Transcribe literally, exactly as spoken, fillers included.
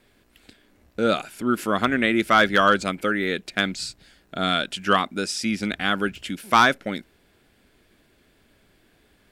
Ugh, threw for one hundred eighty-five yards on thirty-eight attempts uh, to drop the season average to five point